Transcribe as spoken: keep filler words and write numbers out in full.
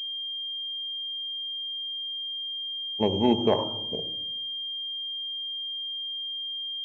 مظبوط، صح.